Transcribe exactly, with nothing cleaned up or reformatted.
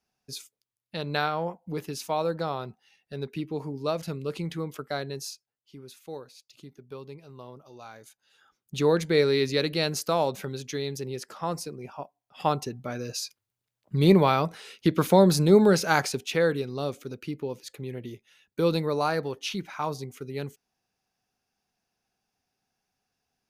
And now, with his father gone and the people who loved him looking to him for guidance, he was forced to keep the building and loan alive. George Bailey is yet again stalled from his dreams, and he is constantly ha- haunted by this. Meanwhile, he performs numerous acts of charity and love for the people of his community, building reliable, cheap housing for the unfortunate.